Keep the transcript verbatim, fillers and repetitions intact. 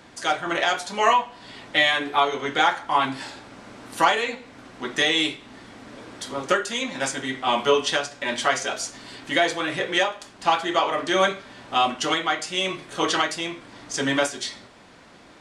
Scott Herman Abs tomorrow, and I will be back on Friday with day thirteen, and that's going to be um, build chest and triceps. If you guys want to hit me up, talk to me about what I'm doing, um, join my team, coach on my team, send me a message.